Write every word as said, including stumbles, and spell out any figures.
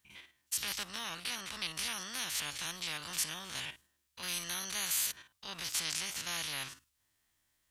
sprätta magen på min granne för att han ljög om sin ålder. Och innan dess obetydligt värre.